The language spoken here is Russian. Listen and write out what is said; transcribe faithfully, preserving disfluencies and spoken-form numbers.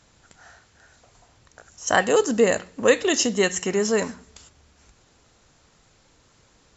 салют сбер выключи детский режим